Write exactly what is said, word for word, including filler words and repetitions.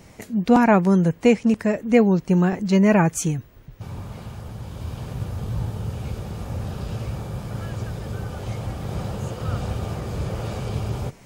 doar având tehnică de ultimă generație.